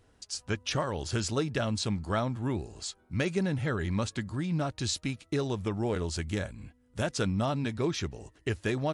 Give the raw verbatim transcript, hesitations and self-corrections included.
that Charles has laid down some ground rules. Meghan and Harry must agree not to speak ill of the royals again. That's a non-negotiable if they want